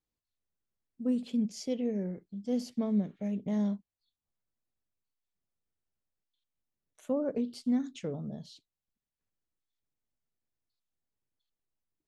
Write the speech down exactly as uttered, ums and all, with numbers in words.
we consider this moment right now for its naturalness.